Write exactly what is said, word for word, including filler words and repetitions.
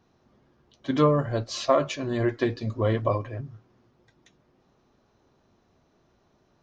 Tudor had such an irritating way about him.